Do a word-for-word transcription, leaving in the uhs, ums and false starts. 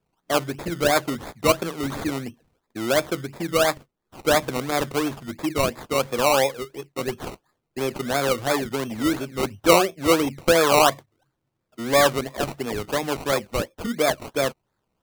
of the two-back. We've definitely seen less of the two-back stuff, and I'm not opposed to the two-back stuff at all, it, it, but it's, it's a matter of how you're going to use it. But don't really pair up Love and Espinal. It's almost like the two-back stuff